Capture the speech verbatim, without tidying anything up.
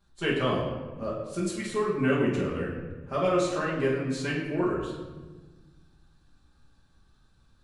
Say, Tom, uh, since we sort of know each other, how about us try and get in the same quarters?